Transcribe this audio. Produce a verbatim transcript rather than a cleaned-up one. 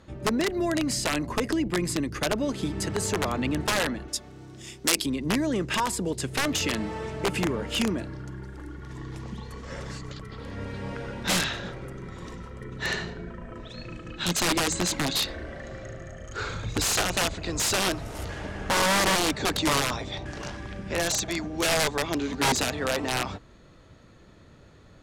The mid-morning sun quickly brings an incredible heat to the surrounding environment, making it nearly impossible to function if you are a human. I'll tell you guys this much. The South African sun will literally cook you alive. It has to be well over one hundred degrees out here right now.